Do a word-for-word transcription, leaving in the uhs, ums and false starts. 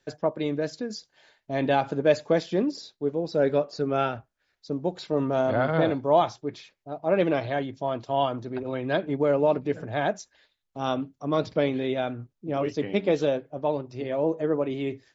as property investors. And uh, for the best questions, we've also got some uh, some books from um, yeah. Ben and Bryce, which uh, I don't even know how you find time to be doing that. You wear a lot of different hats. Um, amongst being the, um, you know, obviously Pick as a, a volunteer, all, everybody here